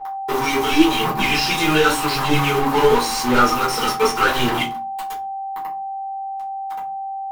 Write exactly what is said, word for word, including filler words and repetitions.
выявление и решительное осуждение угроз, связанных с распространением